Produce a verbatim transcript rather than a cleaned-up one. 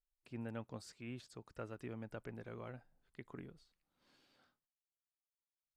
que ainda não conseguiste ou que estás ativamente a aprender agora? Fiquei curioso.